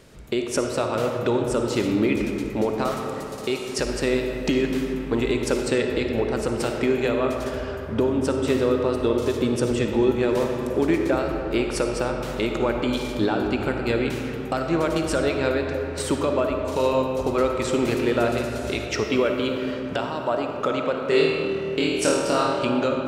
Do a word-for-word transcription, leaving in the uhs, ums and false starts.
एक चमचा हळद, दोन चमचे मीठ मोठा, एक चमचे तीळ म्हणजे एक चमचे एक मोठा चमचा तीळ घ्यावा, दोन चमचे जवळपास दोन ते तीन चमचे गूळ घ्यावा, उडीद डाळ एक चमचा, एक वाटी लाल तिखट घ्यावी, अर्धी वाटी चणे घ्यावेत, सुकं बारीक खो खोबरं किसून घेतलेलं आहे एक छोटी वाटी, दहा बारीक कढीपत्ते, एक चमचा हिंग,